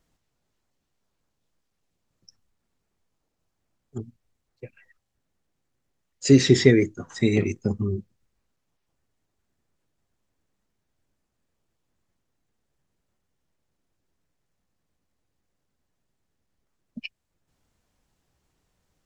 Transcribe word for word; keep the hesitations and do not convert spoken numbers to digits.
Sí, sí, sí, he visto, sí, he visto. Mm.